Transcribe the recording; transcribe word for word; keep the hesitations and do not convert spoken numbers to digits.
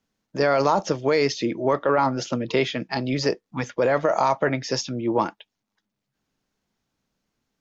There are lots of ways to work around this limitation and use it with whatever operating system you want.